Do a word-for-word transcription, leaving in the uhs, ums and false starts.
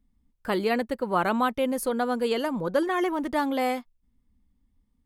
கல்யாணத்துக்கு வர மாட்டேன்னு சொன்னவங்க எல்லாம் முதல் நாளே வந்துட்டாங்களே.